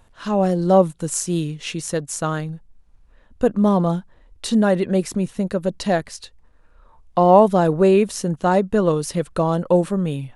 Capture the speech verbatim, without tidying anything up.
"How I love the sea," she said, sighing. "But, Mamma, tonight it makes me think of a text. 'All thy waves and thy billows have gone over me.